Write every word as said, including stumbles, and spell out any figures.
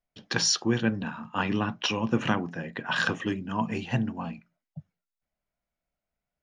Dysgwyr yna ailadrodd y frawddeg a chyflwyno eu henwau.